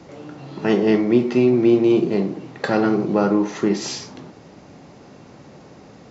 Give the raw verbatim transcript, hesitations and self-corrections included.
I Am meeting Minnie At Kallang Bahru First